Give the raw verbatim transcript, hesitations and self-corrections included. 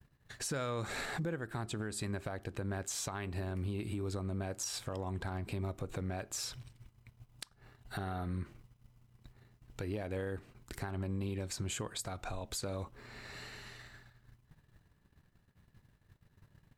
So a bit of a controversy in the fact that the Mets signed him. He he was on the Mets for a long time, came up with the Mets. Um, but yeah, they're kind of in need of some shortstop help. So